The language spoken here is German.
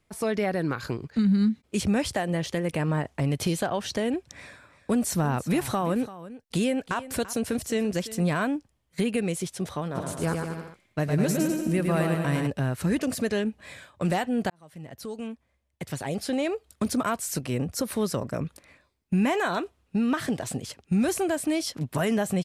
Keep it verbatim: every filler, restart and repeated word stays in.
Was soll der denn machen? Mhm. Ich möchte an der Stelle gerne mal eine These aufstellen. Und zwar, Und zwar wir, Frauen wir Frauen gehen, gehen ab vierzehn, fünfzehn, sechzehn Jahren regelmäßig zum Frauenarzt. Ja. Ja. Weil wir müssen, wir wollen ein äh, Verhütungsmittel und werden daraufhin erzogen, etwas einzunehmen und zum Arzt zu gehen, zur Vorsorge. Männer machen das nicht, müssen das nicht, wollen das nicht.